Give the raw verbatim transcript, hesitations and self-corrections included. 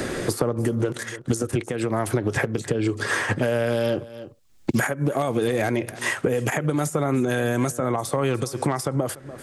مكسرات جدا بالذات الكاجو، انا عارف انك بتحب الكاجو. أه بحب اه يعني بحب مثلا آه، مثلا العصاير، بس تكون عصاير بقى